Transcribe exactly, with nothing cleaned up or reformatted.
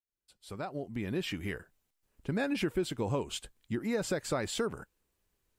so that won't be an issue here. To manage your physical host, your E S X i server,